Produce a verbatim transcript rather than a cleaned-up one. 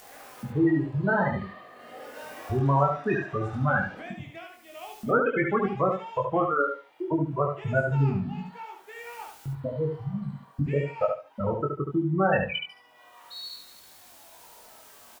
Вы знаете. Вы молодцы, что знаете. Но это приходит вас, похоже, приходит вас на мнение. А вот то, что ты знаешь.